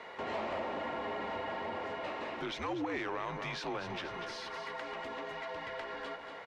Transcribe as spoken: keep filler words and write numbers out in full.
There's no way around diesel engines.